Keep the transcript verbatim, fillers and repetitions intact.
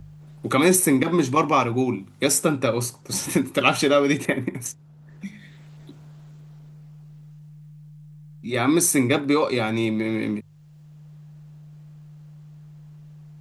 وكمان السنجاب مش باربع رجول يا اسطى، انت اسكت انت ما تلعبش اللعبه دي تاني يا اسطى. يا عم السنجاب بيق... يعني م... م...